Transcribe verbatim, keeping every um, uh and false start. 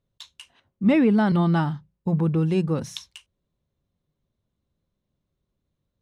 Maryland nọ na obodo Lagos.